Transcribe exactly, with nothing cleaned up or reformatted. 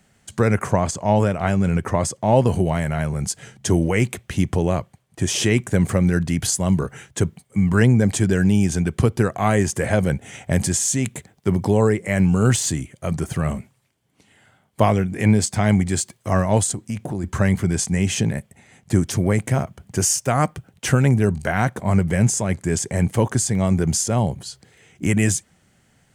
spread across all that island and across all the Hawaiian Islands to wake people up, to shake them from their deep slumber, to bring them to their knees and to put their eyes to heaven and to seek the glory and mercy of the throne. Father, in this time, we just are also equally praying for this nation to, to wake up, to stop turning their back on events like this and focusing on themselves. It is